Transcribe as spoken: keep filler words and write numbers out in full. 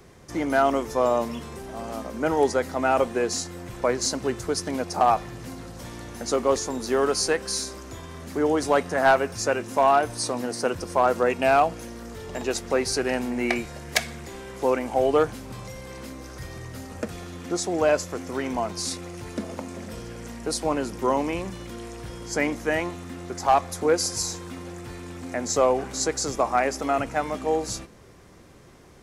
The amount of um, uh, minerals that come out of this by simply twisting the top. And so it goes from zero to six. We always like to have it set at five, so I'm going to set it to five right now and just place it in the floating holder. This will last for three months. This one is bromine. Same thing, the top twists. And so six is the highest amount of chemicals.